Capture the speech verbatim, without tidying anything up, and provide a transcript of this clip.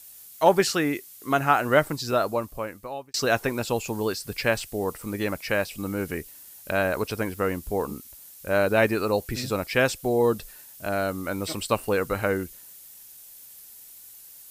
obviously Manhattan references that at one point, but obviously I think this also relates to the chessboard from the game of chess from the movie, uh, which I think is very important. Uh, the idea that they're all pieces mm. on a chessboard, um, and there's some stuff later about how